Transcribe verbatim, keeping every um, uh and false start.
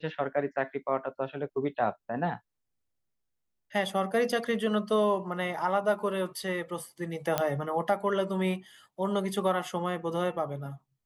সরকারি চাকরি পাওয়াটা তো আসলে খুবই টাফ, তাই না? হ্যাঁ, সরকারি চাকরির জন্য তো মানে আলাদা করে হচ্ছে প্রস্তুতি নিতে হয়, মানে ওটা করলে তুমি অন্য কিছু করার সময় বোধহয় পাবে না।